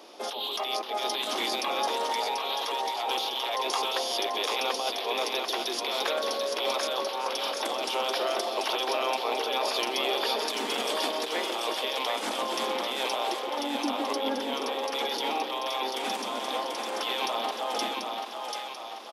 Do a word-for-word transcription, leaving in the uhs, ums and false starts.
Fuck with these niggas, they treason us, they treason us. How this shit packing sus. If it ain't about doing nothing to discuss, me myself, do I try? Don't play with them, I'm playing serious. I don't care, my, yeah, my, yeah, my, niggas, you know, I'm using my, yeah, my, yeah, my.